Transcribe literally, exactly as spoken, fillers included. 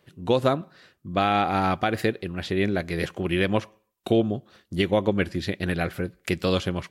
Gotham va a aparecer en una serie en la que descubriremos cómo llegó a convertirse en el Alfred que todos hemos